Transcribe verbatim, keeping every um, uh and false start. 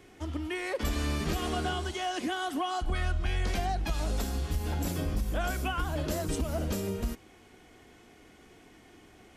Company, coming on the jailhouse, rock with me and rock. Everybody, let's rock.